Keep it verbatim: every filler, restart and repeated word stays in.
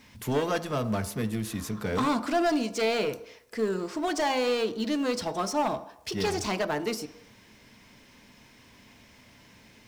두어 가지만 말씀해 줄 수 있을까요? 아, 그러면 이제 그 후보자의 이름을 적어서 피켓을 예. 자기가 만들 수 있고